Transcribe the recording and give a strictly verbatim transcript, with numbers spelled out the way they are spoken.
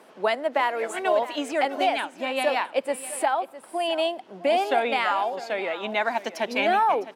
when the battery's full. No, it's easier to clean out. Yeah, yeah, so yeah. It's a self-cleaning bin we'll show you now. That. We'll show you that. You never have to touch anything. No.